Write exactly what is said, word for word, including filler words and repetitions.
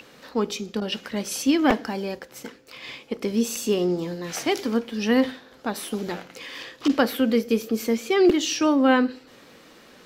Очень тоже красивая коллекция. Это весенняя у нас. Это вот уже посуда. Ну, посуда здесь не совсем дешевая.